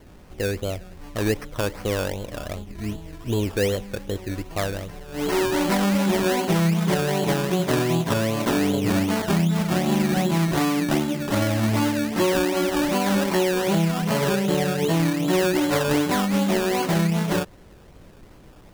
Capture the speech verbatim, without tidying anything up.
there's a, a rich cultural uh, museum that they can be part of.